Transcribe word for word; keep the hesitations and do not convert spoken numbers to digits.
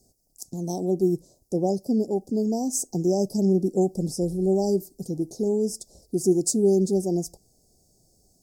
And that will be the welcome opening Mass, and the icon will be opened, so it will arrive, it will be closed. You'll see the two angels, and as